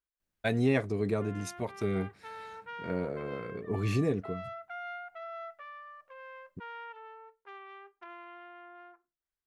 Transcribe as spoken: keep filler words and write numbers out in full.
manière de regarder de l'e-sport, heu heu, originelle, quoi.